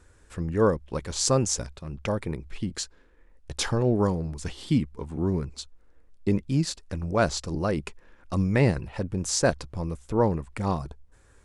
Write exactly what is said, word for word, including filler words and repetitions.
From Europe, like a sunset on darkening peaks, eternal Rome was a heap of ruins. In east and west alike, a man had been set upon the throne of God.